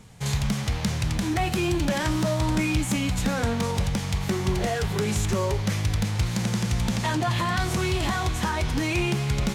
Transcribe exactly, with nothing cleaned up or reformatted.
making memories eternal through every stroke, and the hands we held tightly